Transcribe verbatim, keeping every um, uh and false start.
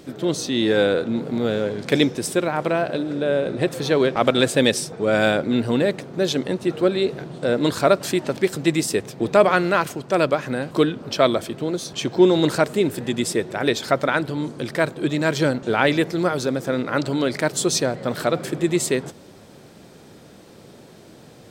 التونسي كلمة السر عبر الهاتف الجوال عبر الاس ام اس، ومن هناك تنجم انت تولي منخرط في تطبيق الديديسات. وطبعا نعرفوا الطلبه احنا كل ان شاء الله في تونس يكونوا منخرطين في الديديسات. علاش؟ خاطر عندهم الكارت اودينار جون، العائلات المعوزه مثلا عندهم الكارت سوسيال تنخرط في الديديسات.